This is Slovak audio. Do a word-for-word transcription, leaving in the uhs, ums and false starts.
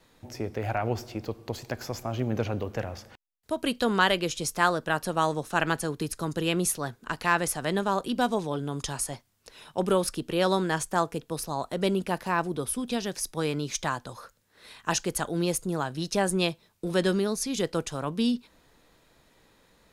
tej hravosti, to, to si tak sa snažíme držať doteraz. Popri tom Marek ešte stále pracoval vo farmaceutickom priemysle a káve sa venoval iba vo voľnom čase. Obrovský prielom nastal, keď poslal Ebenika kávu do súťaže v Spojených štátoch. Až keď sa umiestnila víťazne, uvedomil si, že to, čo robí,